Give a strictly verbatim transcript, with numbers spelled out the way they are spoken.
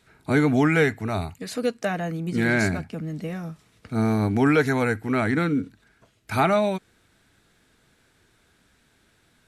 아, 이거 몰래 했구나. 속였다라는 이미지가 될 예. 수밖에 없는데요. 어, 몰래 개발했구나. 이런 단어